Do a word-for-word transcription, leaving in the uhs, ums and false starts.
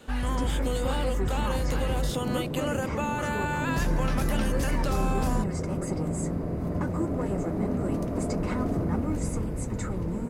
No, no le va a los cares, este corazón no hay quien lo repare. Por más que lo intento. Exodus. A good way of remembering is to count the number of seats between you